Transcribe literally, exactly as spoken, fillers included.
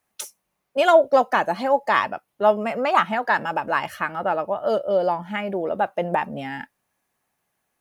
นี่เราเรากะจะให้โอกาสแบบเราไม่ไม่อยากให้โอกาสมาแบบหลายครั้งแล้วแต่เราก็เออๆลองให้ดูแล้วแบบเป็นแบบเนี้ย